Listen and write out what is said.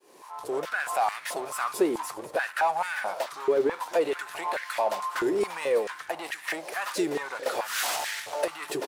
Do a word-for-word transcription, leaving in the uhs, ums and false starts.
ศูนย์ แปด สาม ศูนย์ สาม สี่ ศูนย์ แปด เก้า ห้า ดับเบิลยู ดับเบิลยู ดับเบิลยู ดอท ไอเดียทูคลิก ดอท คอม หรืออีเมล ไอเดียทูคลิก แอท จีเมล ดอท คอม ไอเดียทู